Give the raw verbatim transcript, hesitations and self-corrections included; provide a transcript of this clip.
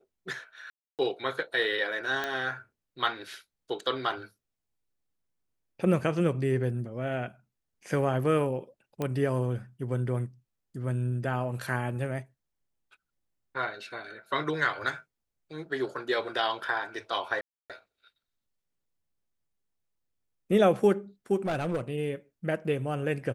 ปลูกมะเขือเอออะไรนะมันปลูกต้นมันสนุกครับสนุกดีเป็นแบบว่า survival คนเดียวอยู่บนดวงอยู่บนดาวอังคารใช่ไหมใช่ใช่ฟังดูเหงานะไปอยู่คนเดียวบนดาวอังคารติดต่อใครนี่เราพูดพูดมาทั้งหมดนี่แบทเดมอนเล่นเกือบ